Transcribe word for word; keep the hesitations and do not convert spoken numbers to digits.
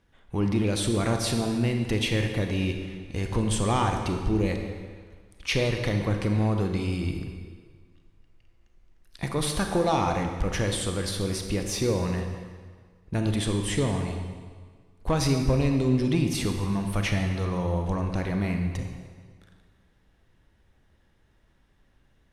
vuol dire la sua, razionalmente cerca di eh, consolarti, oppure cerca in qualche modo di ecco, ostacolare il processo verso l'espiazione, dandoti soluzioni, quasi imponendo un giudizio pur non facendolo volontariamente.